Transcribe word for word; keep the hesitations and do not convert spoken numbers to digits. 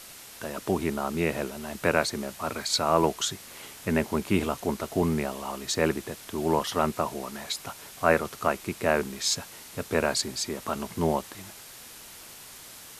ja puhinaa miehellä näin peräsimen varressa aluksi, ennen kuin kihlakunta kunnialla oli selvitetty ulos rantahuoneesta, airot kaikki käynnissä ja peräsin siepannut nuotin.